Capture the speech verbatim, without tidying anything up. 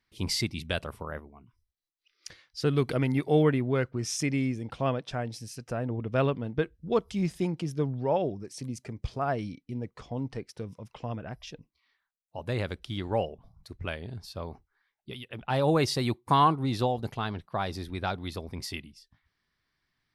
making cities better for everyone. So look, I mean, you already work with cities and climate change and sustainable development, but what do you think is the role that cities can play in the context of, of climate action? Well, they have a key role to play. So I always say you can't resolve the climate crisis without resolving cities.